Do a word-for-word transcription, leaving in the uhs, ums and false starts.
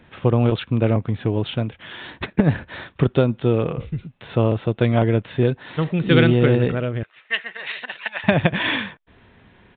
foram eles que me deram a conhecer o Alexandre. Portanto, só, só tenho a agradecer. Não conheceu grande coisa, claramente.